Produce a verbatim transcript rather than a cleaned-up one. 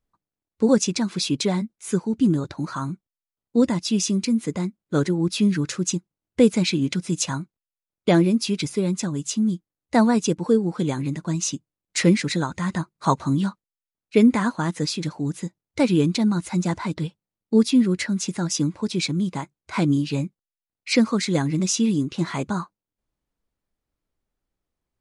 不过其丈夫许志安似乎并没有同行。武打巨星甄子丹搂着吴君如出镜，被赞是宇宙最强。两人举止虽然较为亲密，但外界不会误会两人的关系，纯属是老搭档、好朋友。任达华则蓄着胡子，戴着圆毡帽参加派对。吴君如称其造型颇具神秘感，太迷人。身后是两人的昔日影片海报。